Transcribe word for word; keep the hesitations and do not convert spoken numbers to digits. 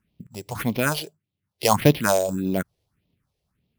des pourcentages et en fait la la